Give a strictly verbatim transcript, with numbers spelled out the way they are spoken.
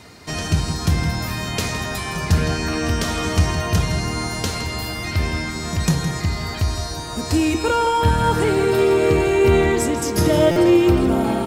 People